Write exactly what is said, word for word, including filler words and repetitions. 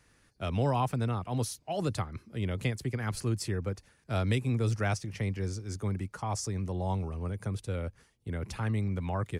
uh, more often than not, almost all the time. You know, can't speak in absolutes here, but uh, making those drastic changes is going to be costly in the long run when it comes to, you know, timing the market